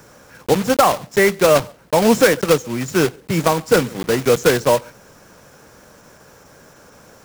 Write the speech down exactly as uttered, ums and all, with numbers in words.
我们知道这个房屋税，这个属于是地方政府的一个税收。